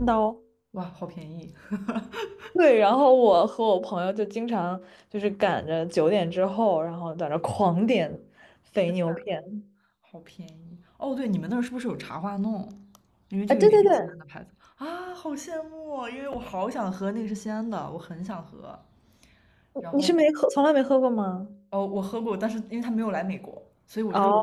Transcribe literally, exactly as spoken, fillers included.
刀。哇，好便宜。对，然后我和我朋友就经常就是赶着九点之后，然后在那狂点肥牛片。好便宜哦。对，你们那儿是不是有茶话弄？因为哎，这个也是西对对对，安的牌子啊，好羡慕哦，因为我好想喝，那个是西安的，我很想喝。然后你是没喝，从来没喝过吗？哦，我喝过，但是因为他没有来美国，所以我就是我哦